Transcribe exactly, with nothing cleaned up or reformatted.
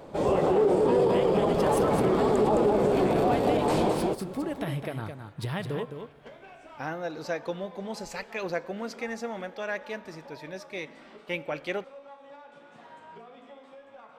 Ándale, o sea, ¿cómo, cómo se saca? O sea, ¿cómo es que en ese momento era aquí ante situaciones que, que en cualquier otro...